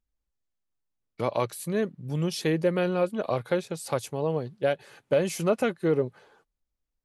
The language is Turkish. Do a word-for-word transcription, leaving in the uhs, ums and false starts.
Ya aksine bunu şey demen lazım ya, arkadaşlar saçmalamayın. Yani ben şuna takıyorum.